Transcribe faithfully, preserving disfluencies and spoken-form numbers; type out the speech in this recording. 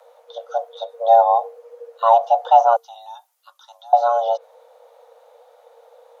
L'école Neuro a été présentée le après deux ans de gestion.